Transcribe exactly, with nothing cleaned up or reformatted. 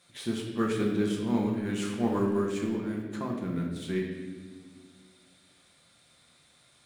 This person disowned his former virtue and continency.